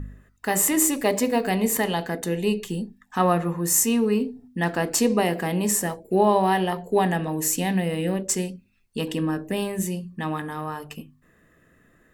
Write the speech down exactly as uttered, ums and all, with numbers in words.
Kasisi katika kanisa la Katoliki hawaruhusiwi na katiba ya kanisa kuoa wala kuwa na mahusiano yoyote ya kimapenzi na wanawake.